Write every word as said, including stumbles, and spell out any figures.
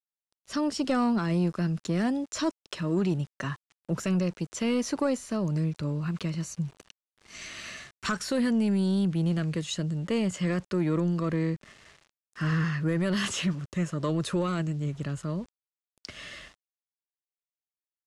성시경 아이유가 함께한 첫 겨울이니까. 옥상달빛에 수고했어 오늘도 함께 하셨습니다. 박소현 님이 미니 남겨주셨는데 제가 또 요런 거를 아 외면하지 못해서 너무 좋아하는 얘기라서